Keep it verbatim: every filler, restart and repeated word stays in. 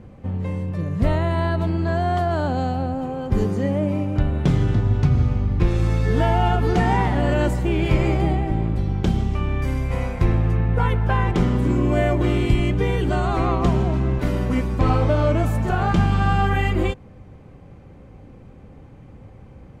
to have another day. Love, let us here, right back to where we belong. We followed a star.